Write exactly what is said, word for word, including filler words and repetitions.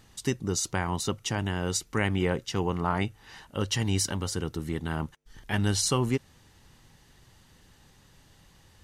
The spouse of China's Premier Zhou Enlai, a Chinese ambassador to Vietnam, and a Soviet